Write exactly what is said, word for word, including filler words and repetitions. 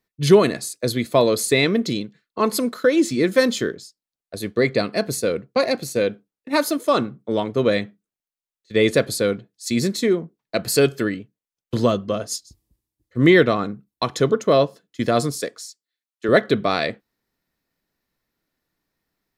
Join us as we follow Sam and Dean on some crazy adventures, as we break down episode by episode and have some fun along the way. Today's episode, Season two, Episode three, Bloodlust. Premiered on October twelfth, two thousand six. Directed by